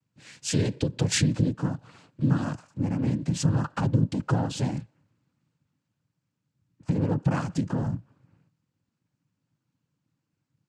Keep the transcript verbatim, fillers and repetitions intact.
Sì, è tutto ciclico, ma veramente sono accadute cose a livello pratico